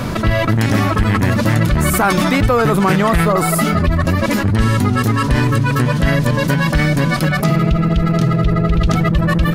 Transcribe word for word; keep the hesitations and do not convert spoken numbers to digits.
Santito de los mañosos.